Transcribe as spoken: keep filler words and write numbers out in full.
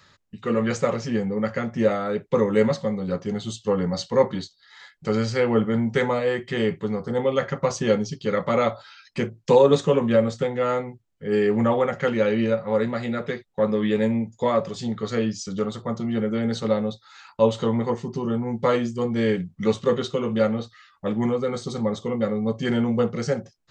y Colombia está recibiendo una cantidad de problemas cuando ya tiene sus problemas propios. Entonces se vuelve un tema de que pues no tenemos la capacidad ni siquiera para que todos los colombianos tengan eh, una buena calidad de vida. Ahora imagínate cuando vienen cuatro, cinco, seis, yo no sé cuántos millones de venezolanos a buscar un mejor futuro en un país donde los propios colombianos, algunos de nuestros hermanos colombianos no tienen un buen presente.